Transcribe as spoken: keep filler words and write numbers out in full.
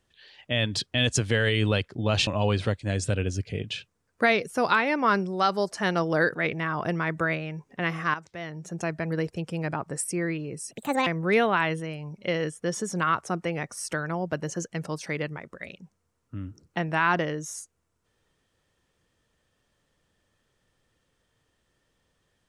And and it's a very like lush, don't always recognize that it is a cage. Right. So I am on level ten alert right now in my brain, and I have been since I've been really thinking about this series. Because what I'm realizing is this is not something external, but this has infiltrated my brain. Hmm. And that is